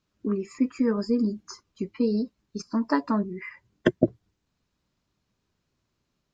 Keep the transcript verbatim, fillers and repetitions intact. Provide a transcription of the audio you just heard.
où les futures élites du pays y sont attendues.